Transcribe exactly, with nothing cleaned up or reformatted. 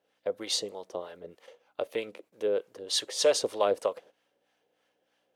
every single time. And I think the, the success of Live Talk